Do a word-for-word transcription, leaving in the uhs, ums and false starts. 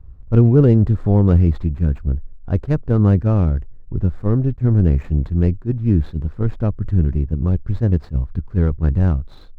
But unwilling to form a hasty judgment, I kept on my guard, with a firm determination to make good use of the first opportunity that might present itself to clear up my doubts.